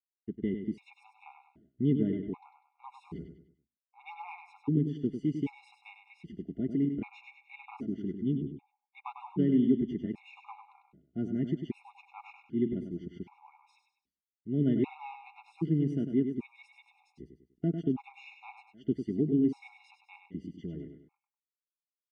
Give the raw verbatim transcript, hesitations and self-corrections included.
Опять не дай бог. Думать, что все семь тысяч покупателей слушали книгу, дали ее почитать, а значит, или прослушавших. Но, наверное, уже не соответствует. Так что, что всего было семь тысяч человек.